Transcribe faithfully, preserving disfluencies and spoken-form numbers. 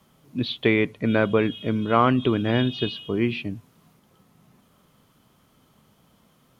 The state enabled Imran to enhance his position.